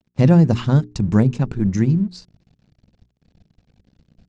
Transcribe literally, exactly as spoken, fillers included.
Had I the heart to break up her dreams?